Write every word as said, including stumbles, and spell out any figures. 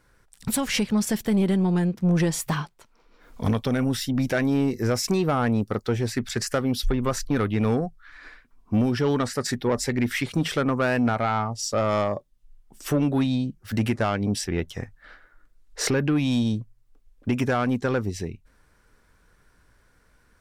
Co všechno se v ten jeden moment může stát? Ono to nemusí být ani zasnívání, protože si představím svoji vlastní rodinu. Můžou nastat situace, kdy všichni členové naráz uh, fungují v digitálním světě. Sledují digitální televizi.